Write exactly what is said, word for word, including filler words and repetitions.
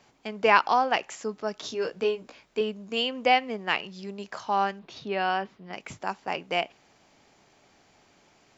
and they are all like super cute they they name them in like unicorn tears and like stuff like that